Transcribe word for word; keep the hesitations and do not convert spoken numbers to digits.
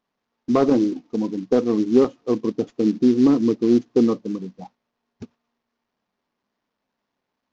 Va tenir com a complet religiós el protestantisme metodista nord-americà.